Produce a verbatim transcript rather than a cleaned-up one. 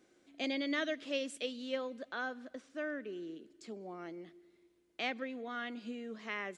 And in another case, a yield of thirty to one. Everyone who has